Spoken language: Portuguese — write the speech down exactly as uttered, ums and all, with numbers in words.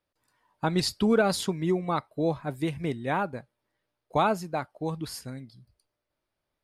A mistura assumiu uma cor avermelhada, quase da cor do sangue.